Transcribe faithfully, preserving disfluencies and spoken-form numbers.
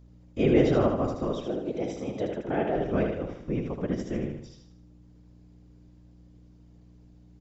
Areas of hostels will be designated to provide a right of way for pedestrians.